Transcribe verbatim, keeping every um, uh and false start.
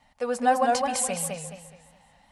There was no one to be seen.